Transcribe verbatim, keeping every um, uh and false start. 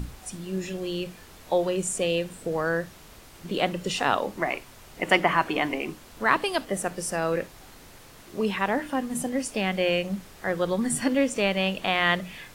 It's usually always saved for the end of the show. Right. It's like the happy ending. Wrapping up this episode, we had our fun misunderstanding, our little misunderstanding, and